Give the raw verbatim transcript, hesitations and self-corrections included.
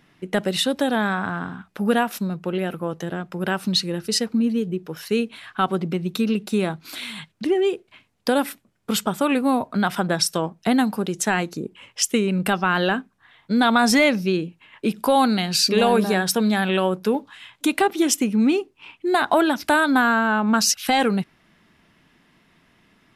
Τα περισσότερα που γράφουμε πολύ αργότερα, που γράφουν οι συγγραφείς, έχουν ήδη εντυπωθεί από την παιδική ηλικία. Δηλαδή, τώρα προσπαθώ λίγο να φανταστώ έναν κοριτσάκι στην Καβάλα να μαζεύει εικόνες, yeah, λόγια yeah. στο μυαλό του και κάποια στιγμή να, όλα αυτά να μας φέρουν